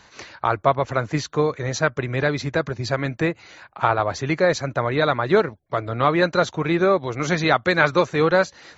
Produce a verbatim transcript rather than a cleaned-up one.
al Papa Francisco en esa primera visita precisamente a la Basílica de Santa María la Mayor, cuando no habían transcurrido, pues no sé si apenas doce horas